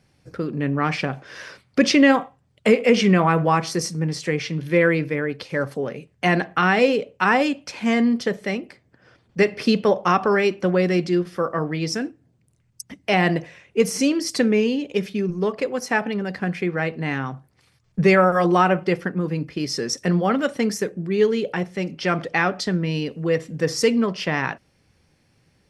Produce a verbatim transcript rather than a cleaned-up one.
Putin and Russia. But, you know, as you know, I watch this administration very, very carefully. And I I tend to think that people operate the way they do for a reason. And it seems to me, if you look at what's happening in the country right now, there are a lot of different moving pieces. And one of the things that really, I think, jumped out to me with the Signal chat